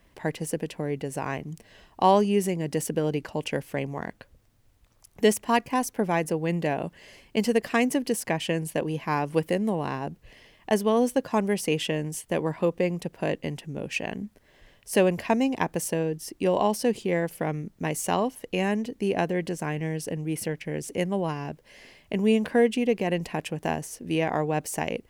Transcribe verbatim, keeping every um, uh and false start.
participatory design, all using a disability culture framework. This podcast provides a window into the kinds of discussions that we have within the lab, as well as the conversations that we're hoping to put into motion. So in coming episodes, you'll also hear from myself and the other designers and researchers in the lab, and we encourage you to get in touch with us via our website